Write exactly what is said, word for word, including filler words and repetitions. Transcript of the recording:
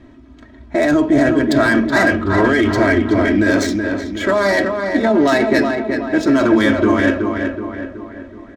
Hey, I hope you had a good time. I had a great time doing this. Try it. You'll like it. That's another way of doing it.